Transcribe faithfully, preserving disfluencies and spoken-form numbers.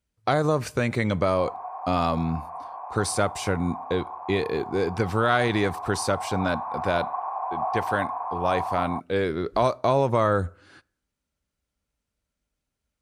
I love thinking about um, perception, it, it, the variety of perception that that different life on uh, all, all of our